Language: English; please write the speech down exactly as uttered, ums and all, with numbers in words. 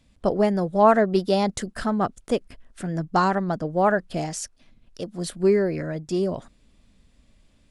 But when the water began to come up thick from the bottom of the water cask, it was wearier a deal.